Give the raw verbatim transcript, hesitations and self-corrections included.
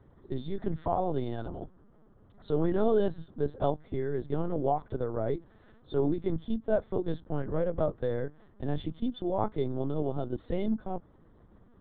is you can follow the animal. So we know this, this elk here is going to walk to the right, so we can keep that focus point right about there, and as she keeps walking, we'll know we'll have the same comp